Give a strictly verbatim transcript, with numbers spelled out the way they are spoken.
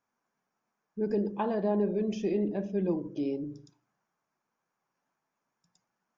Mögen alle deine Wünsche in Erfüllung gehen.